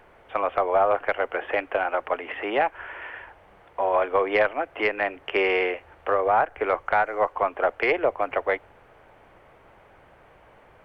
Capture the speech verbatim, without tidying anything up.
Son los abogados que representan a la policía o al gobierno, tienen que probar que los cargos contra Pell o contra cualquier